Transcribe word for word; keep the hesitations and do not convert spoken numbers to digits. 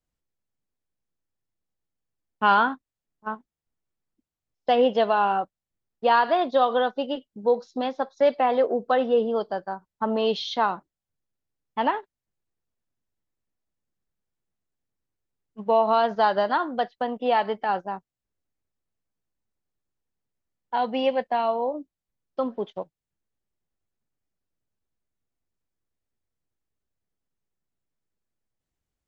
हाँ हाँ, सही जवाब। याद है ज्योग्राफी की बुक्स में सबसे पहले ऊपर यही होता था हमेशा, है ना। बहुत ज्यादा ना, बचपन की यादें ताजा। अब ये बताओ, तुम पूछो।